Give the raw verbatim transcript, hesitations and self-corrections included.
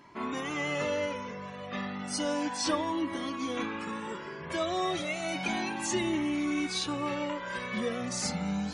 你最終的一刻都已經知錯，讓時